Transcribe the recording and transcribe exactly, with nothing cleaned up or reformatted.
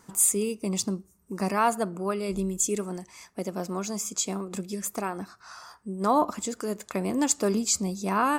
Отцы, конечно, гораздо более лимитированы в этой возможности, чем в других странах. Но хочу сказать откровенно, что лично я